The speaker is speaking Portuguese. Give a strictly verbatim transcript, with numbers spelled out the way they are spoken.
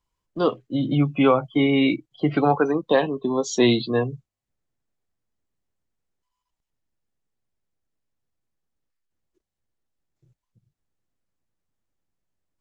Não, e, e o pior é que, que fica uma coisa interna entre vocês, né?